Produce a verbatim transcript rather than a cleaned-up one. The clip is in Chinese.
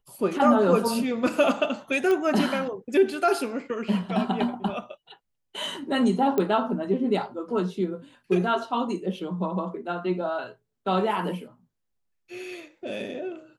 回到过去吗？回到过去那我不就知道什么时候是高点吗？那你再回到可能就是两个过去，回到抄底的时候和回到这个高价的时候。哎呀，